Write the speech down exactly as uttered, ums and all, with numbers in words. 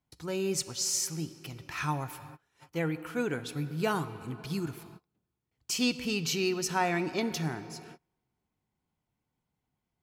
Displays were sleek and powerful. Their recruiters were young and beautiful. T P G was hiring interns